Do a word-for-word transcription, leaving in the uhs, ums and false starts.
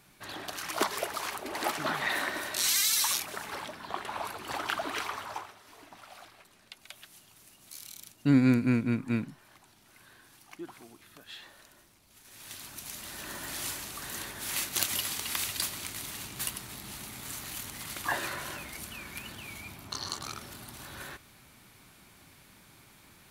Mm mm mm mm mm. Beautiful wee fish.